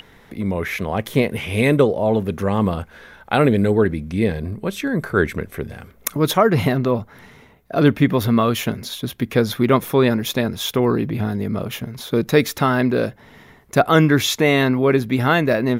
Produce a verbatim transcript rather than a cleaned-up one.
emotional. I can't handle all of the drama. I don't even know where to begin. What's your encouragement for them? Well, it's hard to handle other people's emotions just because we don't fully understand the story behind the emotions. So it takes time to to understand what is behind that. And